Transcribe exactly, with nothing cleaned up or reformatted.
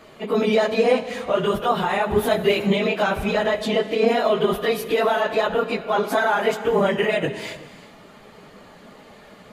को मिल जाती है। और दोस्तों हायाबुसा देखने में काफी ज्यादा अच्छी लगती है। और दोस्तों इसके बाद आती है आप लोग की Pulsar R S two hundred.